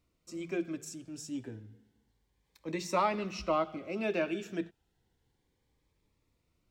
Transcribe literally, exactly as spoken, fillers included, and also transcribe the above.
siegelt mit sieben Siegeln. Und ich sah einen starken Engel, der rief mit